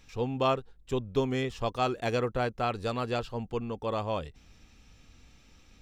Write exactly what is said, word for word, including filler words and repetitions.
সোমবার চোদ্দ মে সকাল এগারোটায় তার জানাজা সম্পন্ন করা হয়